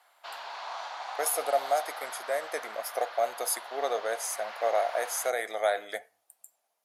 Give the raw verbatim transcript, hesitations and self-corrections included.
Questo drammatico incidente dimostrò quanto sicuro dovesse ancora essere il rally.